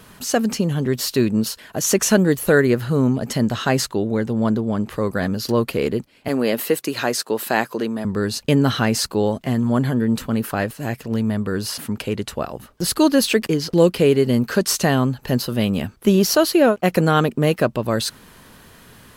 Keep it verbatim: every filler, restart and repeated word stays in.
seventeen hundred students, uh, six hundred thirty of whom attend the high school where the one-to-one program is located. And we have fifty high school faculty members in the high school and one hundred twenty-five faculty members from K to twelve. The school district is located in Kutztown, Pennsylvania. The socioeconomic makeup of our school